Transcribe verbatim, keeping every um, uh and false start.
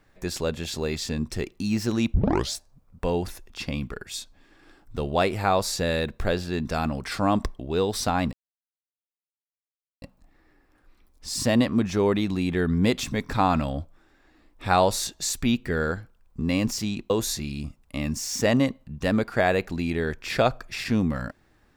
this legislation to easily pass both chambers. The White House said President Donald Trump will sign it. Senate Majority Leader Mitch McConnell, House Speaker Nancy Pelosi, and Senate Democratic Leader Chuck Schumer